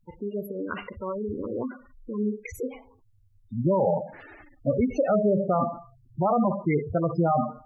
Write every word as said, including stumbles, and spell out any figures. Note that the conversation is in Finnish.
että miten siinä ehkä toiminut ja, ja miksi? Joo. No itse asiassa varmasti sellaisia